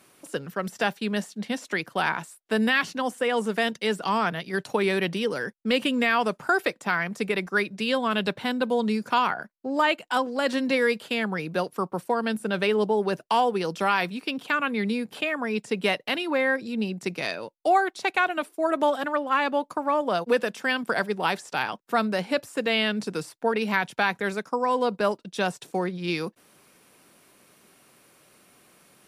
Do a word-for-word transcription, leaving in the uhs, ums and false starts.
From Stuff You Missed in History class. The national sales event is on at your Toyota dealer, making now the perfect time to get a great deal on a dependable new car. Like a legendary Camry built for performance and available with all-wheel drive, you can count on your new Camry to get anywhere you need to go. Or check out an affordable and reliable Corolla with a trim for every lifestyle. From the hip sedan to the sporty hatchback, there's a Corolla built just for you.